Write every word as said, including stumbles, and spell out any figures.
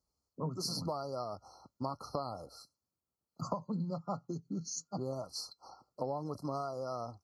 What this is my uh, Mach five. Oh, nice. Yes. Along with my uh,